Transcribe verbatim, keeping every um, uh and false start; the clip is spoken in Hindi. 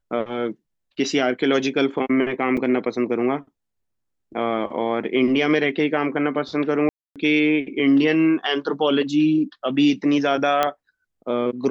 अ, किसी आर्कियोलॉजिकल फर्म में काम करना पसंद करूंगा। अ, और इंडिया में रह के ही काम करना पसंद करूंगा कि इंडियन एंथ्रोपोलॉजी अभी इतनी ज्यादा